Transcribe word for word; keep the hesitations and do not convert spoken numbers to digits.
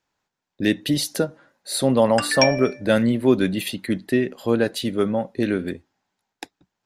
Les pistes sont dans l'ensemble d'un niveau de difficulté relativement élevé.